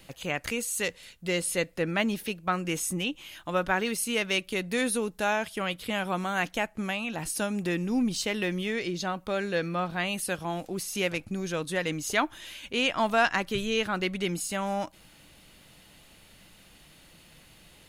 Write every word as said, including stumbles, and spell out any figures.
créatrice de cette magnifique bande dessinée. On va parler aussi avec deux auteurs qui ont écrit un roman à quatre mains, La Somme de nous. Michel Lemieux et Jean-Paul Morin seront aussi avec nous aujourd'hui à l'émission. Et on va accueillir en début d'émission